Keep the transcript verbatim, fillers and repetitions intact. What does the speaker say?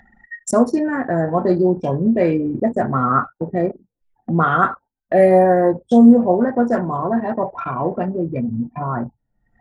首先咧，誒、呃，我哋要準備一隻馬 ，OK， 馬，誒、呃，最好咧嗰隻馬咧係一個跑緊嘅形態。